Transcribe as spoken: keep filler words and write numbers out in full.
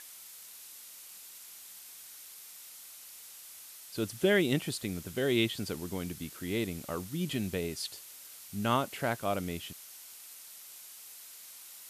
So it's very interesting that the variations that we're going to be creating are region-based, not track automation.